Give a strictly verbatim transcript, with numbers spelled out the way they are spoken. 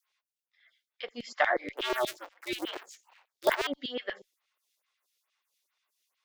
If you start your emails with greetings, let me be the